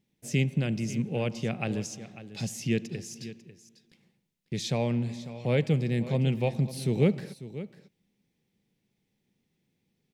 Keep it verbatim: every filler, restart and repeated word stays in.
Jahrzehnten an diesem Ort hier alles passiert ist. Wir schauen heute und in den kommenden Wochen zurück